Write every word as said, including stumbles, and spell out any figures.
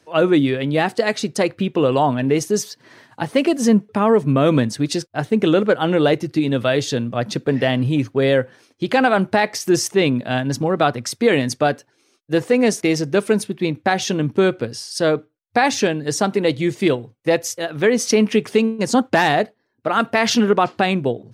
over you, and you have to actually take people along. And there's this, I think it's in Power of Moments, which is, I think, a little bit unrelated to innovation by Chip and Dan Heath, where he kind of unpacks this thing, uh, and it's more about experience. But the thing is, there's a difference between passion and purpose. So passion is something that you feel. That's a very centric thing. It's not bad, but I'm passionate about paintball.